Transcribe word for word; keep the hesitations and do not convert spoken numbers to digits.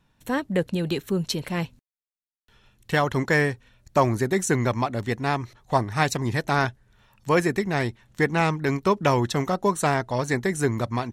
Pháp được nhiều địa phương triển khai. Theo thống kê, tổng diện tích rừng ngập mặn ở Việt Nam khoảng hai trăm nghìn héc ta. Với diện tích này, Việt Nam đứng top đầu trong các quốc gia có diện tích rừng ngập mặn